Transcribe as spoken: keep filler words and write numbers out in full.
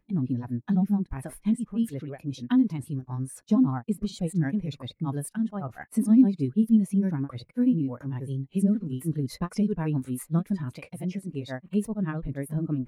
In nineteen eleven, a lifelong press of Tennessee Prize literary recognition and intense human bonds, John R. is British-based American theatre critic, novelist, and biographer. Since nineteen ninety-two, he's been a senior drama critic for the New Yorker magazine. His notable leads include Backstage with Barry Humphries, Like Fantastic, Adventures in Theatre, Case Book on Harold Pinter's The Homecoming,